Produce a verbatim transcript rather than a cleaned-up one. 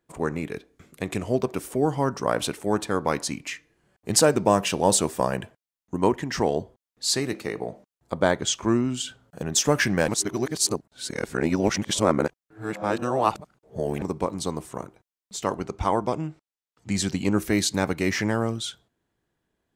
where needed, and can hold up to four hard drives at four terabytes each. Inside the box you'll also find remote control, SATA cable, a bag of screws, an instruction manual, holding the buttons on the front. Start with the power button. These are the interface navigation arrows.